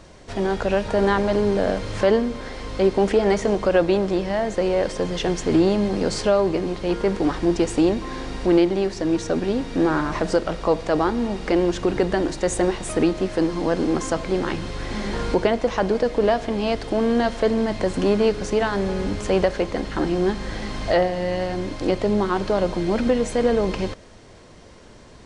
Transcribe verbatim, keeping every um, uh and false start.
انا قررت نعمل فيلم يكون فيها الناس المقربين ليها زي استاذ هشام سليم ويسرا وجميل راتب ومحمود ياسين ونيلي وسمير صبري مع حفظ الالقاب طبعا. وكان مشكور جدا استاذ سامح السريتي في ان هو المنسق لي معاهم. وكانت الحدوته كلها في ان هي تكون فيلم تسجيلي قصير عن سيده فاتن حمامه يتم عرضه على الجمهور بالرساله اللي وجهتها.